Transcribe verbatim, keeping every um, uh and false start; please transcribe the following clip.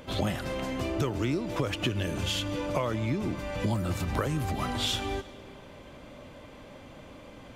when. The real question is, are you one of the brave ones?